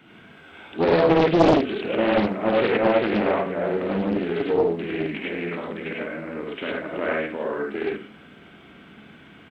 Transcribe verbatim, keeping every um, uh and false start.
Well, this is, um, I think I think I'm going to go to the company and I was trying to apply for this